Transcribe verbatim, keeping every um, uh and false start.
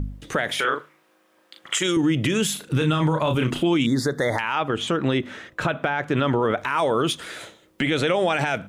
pressure to reduce the number of employees that they have, or certainly cut back the number of hours, because they don't want to have